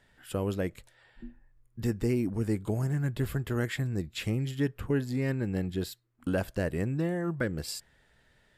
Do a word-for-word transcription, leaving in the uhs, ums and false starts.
So I was like, did they, were they going in a different direction? They changed it towards the end and then just left that in there by mistake?